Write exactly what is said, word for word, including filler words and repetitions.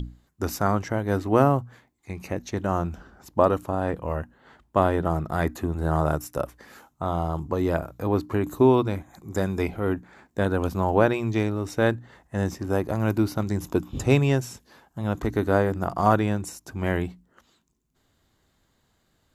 the soundtrack as well. You can catch it on Spotify or buy it on iTunes and all that stuff. Um, but yeah, it was pretty cool. They, then they heard that there was no wedding, J-Lo said. And then she's like, I'm going to do something spontaneous. I'm going to pick a guy in the audience to marry.